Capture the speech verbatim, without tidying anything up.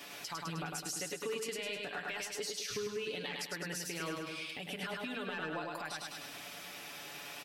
talking about specifically today, but our guest is truly an expert in this field and can help you no matter what question.